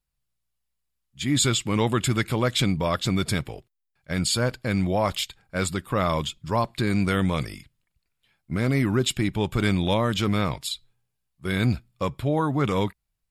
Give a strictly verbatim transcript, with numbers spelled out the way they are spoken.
Jesus went over to the collection box in the temple and sat and watched as the crowds dropped in their money. Many rich people put in large amounts. Then a poor widow